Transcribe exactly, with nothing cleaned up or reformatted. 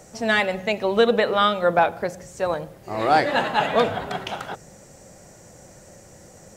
tonight and think a little bit longer about Chris Castillon. All right.